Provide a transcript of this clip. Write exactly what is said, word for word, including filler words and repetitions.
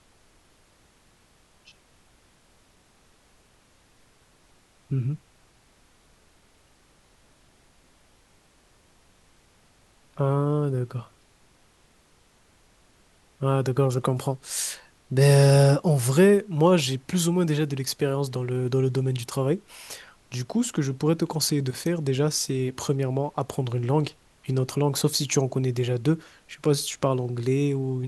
Mhm. Ah, d'accord. Ah, d'accord, je comprends. Ben, euh, en vrai, moi, j'ai plus ou moins déjà de l'expérience dans le, dans le domaine du travail. Du coup, ce que je pourrais te conseiller de faire déjà, c'est premièrement apprendre une langue, une autre langue, sauf si tu en connais déjà deux. Je sais pas si tu parles anglais ou